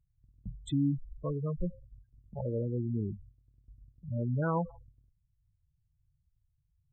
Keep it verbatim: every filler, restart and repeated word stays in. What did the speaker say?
two, for example, or whatever you need. And now